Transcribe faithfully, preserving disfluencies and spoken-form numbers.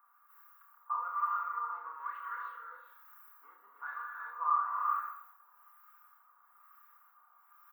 However, unruly but boisterous, he is entitled to survive.